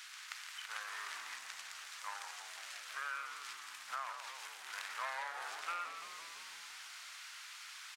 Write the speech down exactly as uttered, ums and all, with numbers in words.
Say no, they all do.